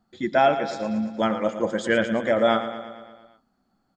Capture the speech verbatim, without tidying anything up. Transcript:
digital, que son, bueno, las profesiones, ¿no? Que ahora